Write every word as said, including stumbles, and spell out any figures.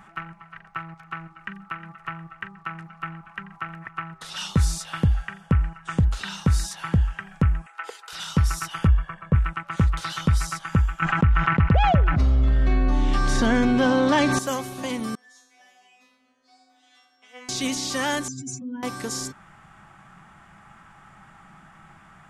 Turn the lights off and she shines just like a star.